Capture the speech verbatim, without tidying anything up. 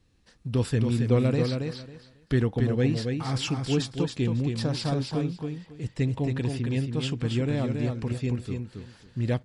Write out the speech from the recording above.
doce mil dólares, pero como, pero veis, como veis ha supuesto, ha supuesto que muchas altcoins estén con crecimientos superiores al diez por ciento. Mirad